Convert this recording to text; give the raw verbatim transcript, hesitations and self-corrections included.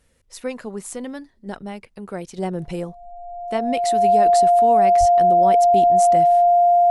Sprinkle with cinnamon, nutmeg and grated lemon peel. Then mix with the yolks of four eggs and the whites beaten stiff.